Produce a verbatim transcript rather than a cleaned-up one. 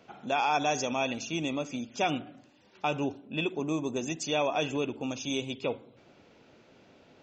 la'ala jamalin shine mafi kyan ado lil qulubi ga zuciya wa ajwa da kuma shi yahi kyau